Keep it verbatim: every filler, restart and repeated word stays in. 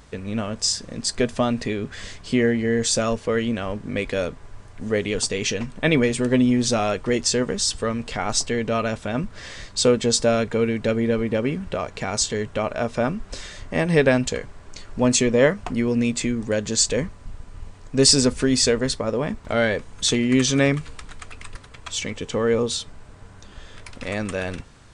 and you know it's it's good fun to hear yourself or you know make a radio station. Anyways, we're going to use a uh, great service from caster dot f m, so just uh, go to w w w dot caster dot f m and hit enter. Once you're there, you will need to register. This is a free service, by the way. Alright, so your username, string tutorials, and then